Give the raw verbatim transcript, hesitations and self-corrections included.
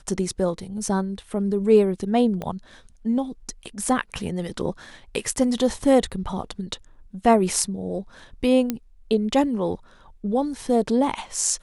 to these buildings, and from the rear of the main one, not exactly in the middle, extended a third compartment, very small, being, in general, one-third less